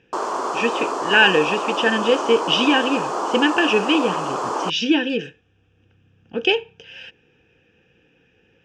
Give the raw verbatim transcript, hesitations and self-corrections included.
Je suis là, le je suis challengé, c'est j'y arrive. C'est même pas je vais y arriver, c'est j'y arrive. Ok?